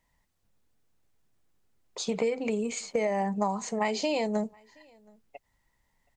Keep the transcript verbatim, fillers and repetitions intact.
Que delícia! Nossa, imagina.